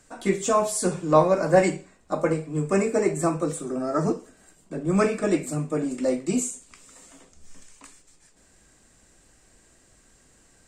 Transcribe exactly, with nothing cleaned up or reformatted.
Kirchhoff's lower आधारित आपण एक न्यूमेरिकल एक्झाम्पल सोडवणार आहोत. The numerical example is like this.